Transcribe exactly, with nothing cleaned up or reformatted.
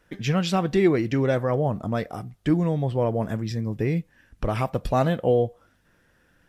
do you not just have a day where you do whatever I want? I'm like, I'm doing almost what I want every single day, but I have to plan it, or